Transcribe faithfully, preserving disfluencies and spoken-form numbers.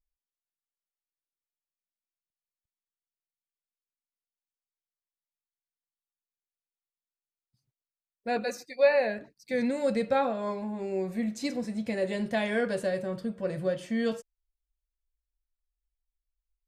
Bah, parce que ouais, parce que nous au départ, on- on- vu le titre, on s'est dit Canadian Tire, bah ça va être un truc pour les voitures.